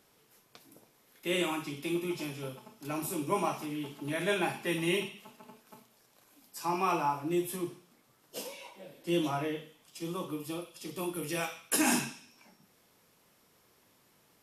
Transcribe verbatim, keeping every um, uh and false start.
They on the thing to change Langsum Roma T V, Nerlena, Denny Tamala, Nitu, De Mare, Chulo Gubja, Chiton Gubja.